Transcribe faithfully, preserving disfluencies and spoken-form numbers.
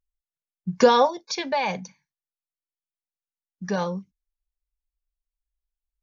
Go to bed. Go